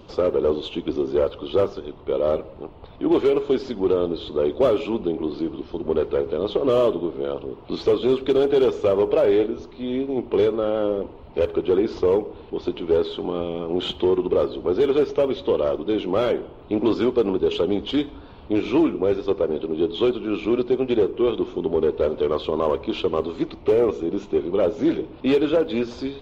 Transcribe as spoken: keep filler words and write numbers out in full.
sabe? Aliás, os tigres asiáticos já se recuperaram, né? E o governo foi segurando isso daí, com a ajuda, inclusive, do Fundo Monetário Internacional, do governo dos Estados Unidos, porque não interessava para eles que, em plena época de eleição, você tivesse uma, um estouro do Brasil. Mas ele já estava estourado desde maio, inclusive, para não me deixar mentir, em julho, mais exatamente no dia dezoito de julho, teve um diretor do Fundo Monetário Internacional aqui, chamado Vito Tanzi, ele esteve em Brasília, e ele já disse